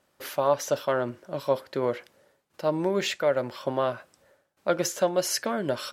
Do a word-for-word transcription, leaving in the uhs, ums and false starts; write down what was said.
Fásta chorm a ghochtúir, tá múis gurm chomh maith, agus tá mo scornach